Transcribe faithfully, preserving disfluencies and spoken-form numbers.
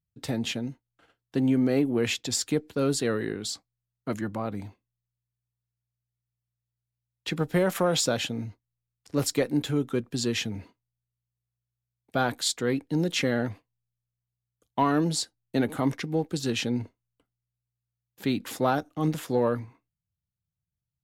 attention, then you may wish to skip those areas of your body. To prepare for our session, let's get into a good position. Back straight in the chair, arms in a comfortable position, feet flat on the floor,